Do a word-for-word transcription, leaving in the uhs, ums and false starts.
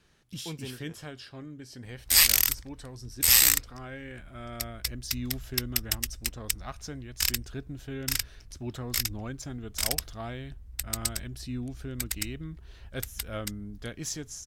Ich, ich finde es halt schon ein bisschen heftig. Wir hatten zwanzig siebzehn drei äh, M C U-Filme, wir haben zwanzig achtzehn jetzt den dritten Film, zwanzig neunzehn wird es auch drei äh, M C U-Filme geben. Es, ähm, da ist jetzt